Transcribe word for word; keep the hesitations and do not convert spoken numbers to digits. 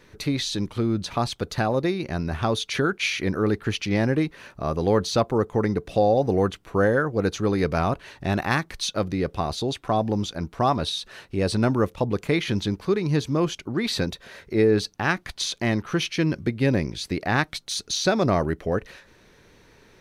Feast includes hospitality and the house church in early Christianity, uh, the Lord's Supper according to Paul, the Lord's Prayer, what it's really about, and Acts of the Apostles, Problems and Promise. He has a number of publications, including his most recent is Acts and Christian Beginnings, the Acts Seminar Report.